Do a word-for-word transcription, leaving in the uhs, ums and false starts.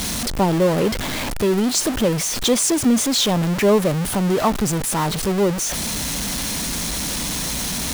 by Lloyd, they reached the place just as Missus Sherman drove in from the opposite side of the woods.